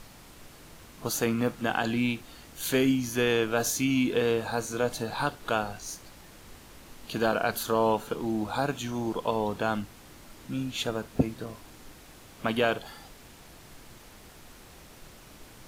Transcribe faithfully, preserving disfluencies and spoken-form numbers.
حسین ابن علی فیض وسیع حضرت حق است که در اطراف او هر جور آدم می شود پیدا، مگر